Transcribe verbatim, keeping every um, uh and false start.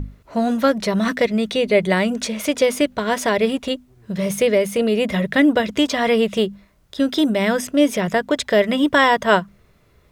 Homework जमा करने की डेडलाइन जैसे जैसे पास आ रही थी, वैसे वैसे मेरी धड़कन बढ़ती जा रही थी, क्योंकि मैं उसमें ज़्यादा कुछ कर नहीं पाया था।